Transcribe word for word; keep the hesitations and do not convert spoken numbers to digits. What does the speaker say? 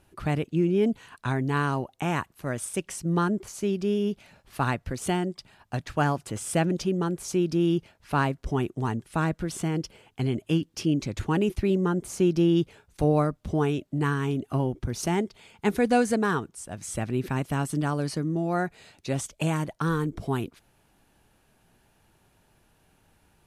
Credit Union are now at, for a six-month C D, five percent, a twelve to seventeen-month C D, five point one five percent, and an eighteen to twenty-three-month C D, four point nine zero percent. And for those amounts of seventy-five thousand dollars or more, just add on zero point